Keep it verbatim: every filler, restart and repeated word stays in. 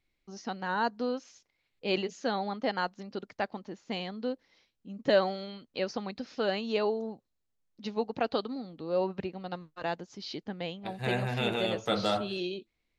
posicionados, eles são antenados em tudo que está acontecendo. Então, eu sou muito fã e eu divulgo para todo mundo. Eu obrigo meu namorado a assistir também, não tenho fio dele Pra dar, assistir.